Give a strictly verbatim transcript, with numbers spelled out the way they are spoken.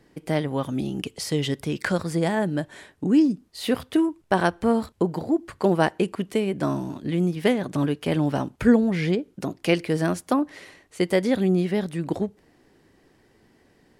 Lethal Warming, se jeter corps et âme, oui, surtout par rapport au groupe qu'on va écouter dans l'univers dans lequel on va plonger dans quelques instants, c'est-à-dire l'univers du groupe